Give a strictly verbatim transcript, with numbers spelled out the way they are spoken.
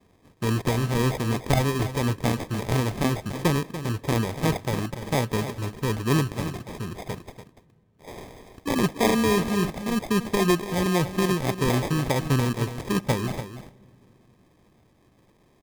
Wednesday, Harris and McTaggart with Democrats from the Atlanta House and Senate and planned a hush party to celebrate and record the women's violence in the state. Many families and concentrated animal feeding operations, also known as